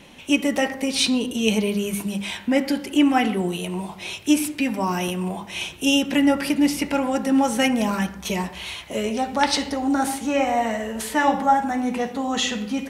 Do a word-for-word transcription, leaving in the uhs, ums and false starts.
І дидактичні ігри різні. Ми тут і малюємо, і співаємо, і при необхідності проводимо заняття. Як бачите, у нас є все обладнання для того, щоб дітки